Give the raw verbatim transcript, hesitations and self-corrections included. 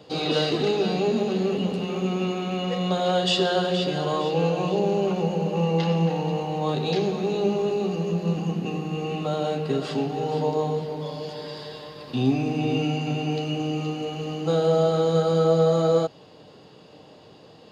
إما شاكرا وإما كفورا إنا